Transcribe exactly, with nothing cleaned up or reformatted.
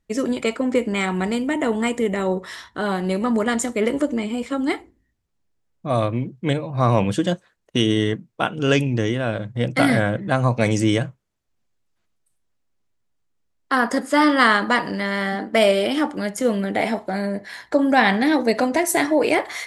Ví dụ những cái công việc nào mà nên bắt đầu ngay từ đầu ờ, nếu mà muốn làm trong cái lĩnh vực này hay không á? Ờ, mình hỏi hỏi một chút nhé. Thì bạn Linh đấy là hiện tại À, là đang học ngành gì á? À, thật ra là bạn à, bé học ở trường đại học à, công đoàn á, học về công tác xã hội á,